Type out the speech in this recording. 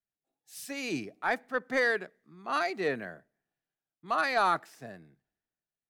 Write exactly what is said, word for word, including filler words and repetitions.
See, I've prepared my dinner, my oxen,